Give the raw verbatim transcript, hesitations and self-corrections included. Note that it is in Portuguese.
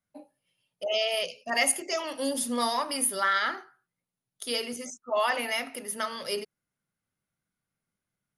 É, parece que tem um- uns nomes lá que eles escolhem, né? Porque eles não, eles